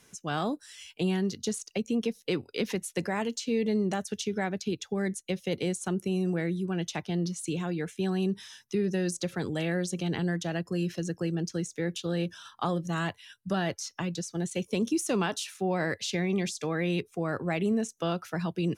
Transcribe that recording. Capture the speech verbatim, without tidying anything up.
as well. And just, I think if it, if it's the gratitude and that's what you gravitate towards, if it is something where you want to check in to see how you're feeling through those different layers, again, energetically, physically, mentally, spiritually, all of that. But I just want to say thank you so much for sharing your story, for writing this book, for helping